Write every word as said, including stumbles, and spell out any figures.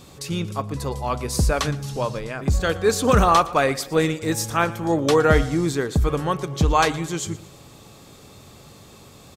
up until August seventh, twelve A M They start this one off by explaining it's time to reward our users. For the month of July, users who